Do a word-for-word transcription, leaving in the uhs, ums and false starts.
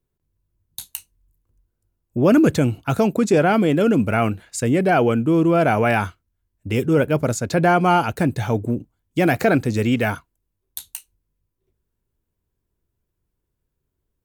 Wani mutum a kan kujera mai launin brown sanye da wando ruwan rawaya da ya ɗora ƙafarsa ta dama a kan ta hagu yana karanta jarida.